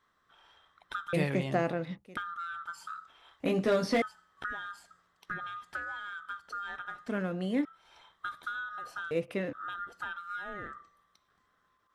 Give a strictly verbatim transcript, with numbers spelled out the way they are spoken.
Qué tienes que bien. estar. Entonces, astronomía es que